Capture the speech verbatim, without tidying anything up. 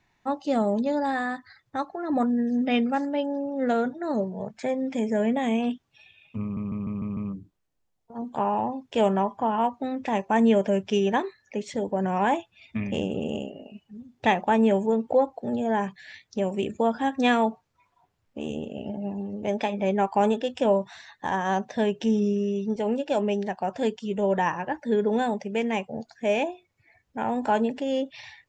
Nó, kiểu như là, nó cũng là một nền văn minh lớn ở trên thế giới này. Ừm, Nó có, kiểu, nó có trải qua nhiều thời kỳ lắm, lịch sử của nó ấy, thì ừm, trải qua nhiều vương quốc cũng như là nhiều vị vua khác nhau. Thì bên cạnh đấy nó có những cái kiểu à, thời kỳ giống như kiểu mình là có thời kỳ đồ đá các thứ đúng không? Thì bên này cũng thế. Nó có những cái